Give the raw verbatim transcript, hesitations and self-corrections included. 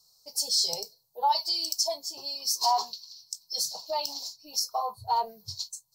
for tissue, but I do tend to use um, just a plain piece of um,